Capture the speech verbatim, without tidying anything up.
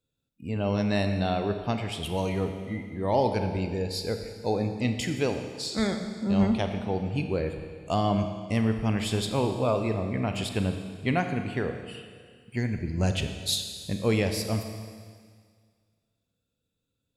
You know, and then uh, Rip Hunter says, well, you're you're all going to be this. Or, oh, and, and two villains, mm, mm-hmm. you know, Captain Cold and Heatwave. Um, and Rip Hunter says, oh, well, you know, you're not just going to, you're not going to be heroes. You're going to be legends. And, oh, yes, um,